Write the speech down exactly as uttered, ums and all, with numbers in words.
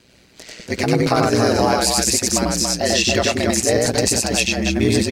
The coming part of her lives for six months as she documents their participation in the music